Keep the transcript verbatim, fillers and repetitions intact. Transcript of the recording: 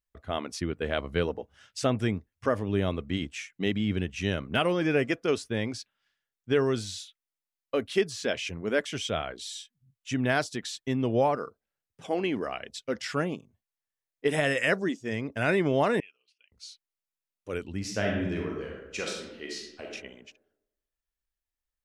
dot com and see what they have available. Something preferably on the beach, maybe even a gym. Not only did I get those things, there was a kids session with exercise, gymnastics in the water, pony rides, a train. It had everything, and I didn't even want any of those things. But at least I knew they were there, just in case I changed.